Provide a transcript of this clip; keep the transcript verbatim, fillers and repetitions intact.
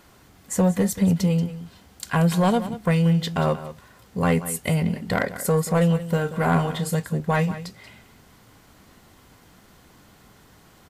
So with this painting, uh, there's a lot of range of lights and dark. So starting with the ground, which is like a white,